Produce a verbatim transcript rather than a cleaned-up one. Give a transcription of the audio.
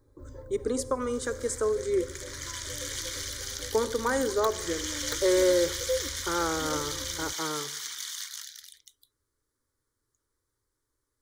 E principalmente a questão de quanto mais óbvia é a, a, a